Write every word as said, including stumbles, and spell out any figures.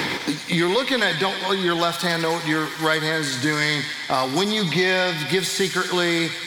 You're looking at, don't let your left hand know what your right hand is doing. Uh, when you give, give secretly.